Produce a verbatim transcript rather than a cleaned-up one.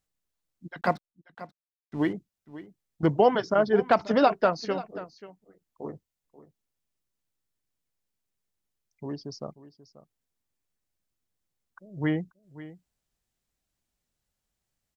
De cap- de cap- oui, oui. De bons messages et de captiver l'attention. Oui, oui, oui, c'est ça. Oui, c'est ça. Oui, oui,